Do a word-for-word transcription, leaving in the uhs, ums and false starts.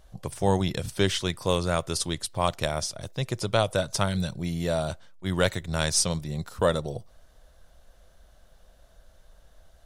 before we officially close out this week's podcast, I think it's about that time that we uh, we recognize some of the incredible